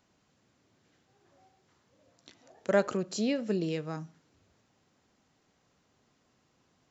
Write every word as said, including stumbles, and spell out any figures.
прокрути влево